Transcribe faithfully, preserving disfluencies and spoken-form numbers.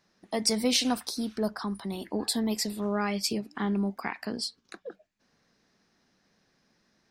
A division of Keebler Company also makes a variety of animal crackers.